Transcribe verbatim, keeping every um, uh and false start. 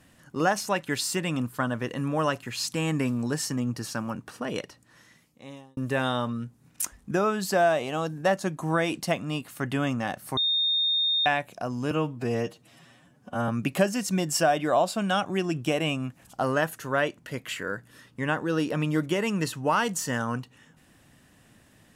less like you're sitting in front of it and more like you're standing listening to someone play it. And um, those, uh, you know, that's a great technique for doing that. For back a little bit, um, because it's mid-side, you're also not really getting a left-right picture. You're not really, I mean, you're getting this wide sound,